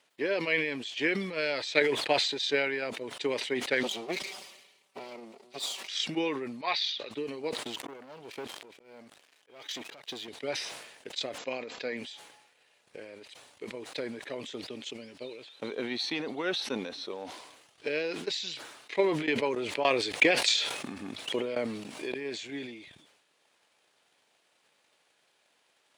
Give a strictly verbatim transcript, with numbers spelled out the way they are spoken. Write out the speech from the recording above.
Yeah, my name's Jim. Uh, I cycle past this area about two or three times a week. Um, this smouldering mass, I don't know what is going on with it, but um, it actually catches your breath. It's that bad at times. Uh, it's about time the council done something about it. Have, have you seen it worse than this, or? Uh, this is probably about as bad as it gets, mm-hmm. but um, it is really